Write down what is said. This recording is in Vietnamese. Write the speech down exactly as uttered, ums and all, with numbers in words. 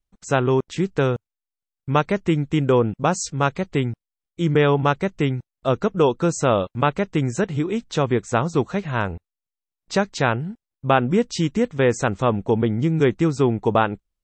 Zalo, Twitter. Marketing tin đồn, Buzz Marketing. Email marketing. Ở cấp độ cơ sở, marketing rất hữu ích cho việc giáo dục khách hàng. Chắc chắn, bạn biết chi tiết về sản phẩm của mình nhưng người tiêu dùng của bạn